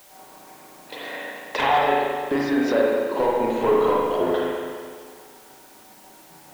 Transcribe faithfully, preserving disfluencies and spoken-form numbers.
Teig bis in sein Roggenvollkornbrot.